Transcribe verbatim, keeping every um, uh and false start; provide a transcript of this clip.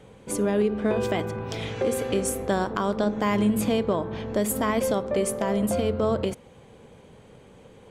It's very perfect. This is the outdoor dining table. The size of this dining table is